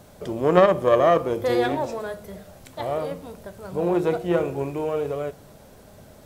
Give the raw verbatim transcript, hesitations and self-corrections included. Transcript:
Tumona voilà ben te yango monate. Ah. Bon weza ki yangondo wana